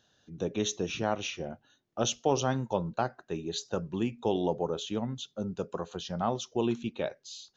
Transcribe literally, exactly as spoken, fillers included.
D'aquesta xarxa és posar en contacte i establir col·laboracions entre professionals qualificats.